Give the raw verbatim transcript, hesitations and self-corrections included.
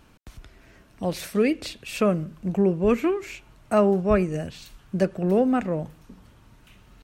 Els fruits són globosos a ovoides, de color marró.